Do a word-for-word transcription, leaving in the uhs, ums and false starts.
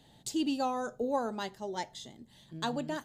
T B R or my collection. Mm-hmm. I would not